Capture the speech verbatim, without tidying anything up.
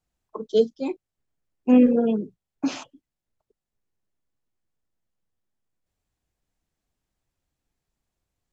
porque es que mm,